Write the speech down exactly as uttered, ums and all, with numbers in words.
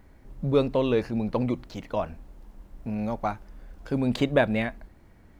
เบื้องต้นเลยคือมึงต้องหยุดคิดก่อนมึงออกปะคือมึงคิดแบบเนี้ย